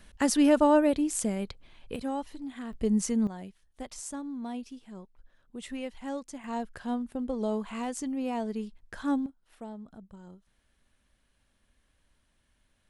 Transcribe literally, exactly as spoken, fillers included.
As we have already said, it often happens in life that some mighty help which we have held to have come from below has in reality come from above.